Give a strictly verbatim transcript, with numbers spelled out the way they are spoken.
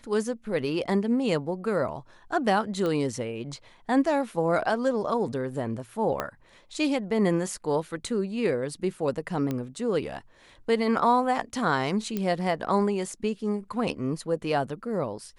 was a pretty and amiable girl, about Julia's age, and therefore a little older than the four. She had been in the school for two years before the coming of Julia, but in all that time she had had only a speaking acquaintance with the other girls.